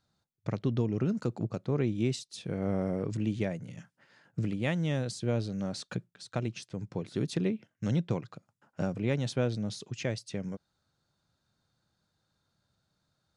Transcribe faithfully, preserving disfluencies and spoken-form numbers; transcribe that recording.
про ту долю рынка, у которой есть э, влияние. Влияние связано с, с количеством пользователей, но не только. Влияние связано с участием